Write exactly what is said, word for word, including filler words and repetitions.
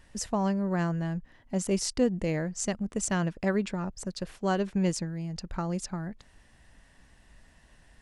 was falling around them as they stood there, sent with the sound of every drop such a flood of misery into Polly's heart.